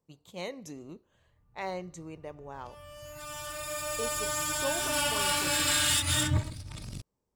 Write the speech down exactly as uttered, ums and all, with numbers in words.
we can do and doing them well. It's so much more important